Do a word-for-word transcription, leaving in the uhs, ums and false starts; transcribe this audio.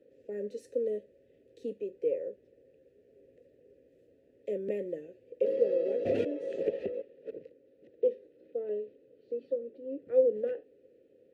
but I'm just gonna keep it there. And Mena, if you're watching this, if I say something to you, I will not